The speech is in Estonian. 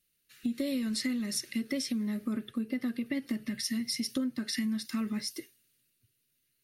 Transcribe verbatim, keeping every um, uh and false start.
Idee on selles, et esimene kord, kui kedagi petetakse, siis tuntakse ennast halvasti.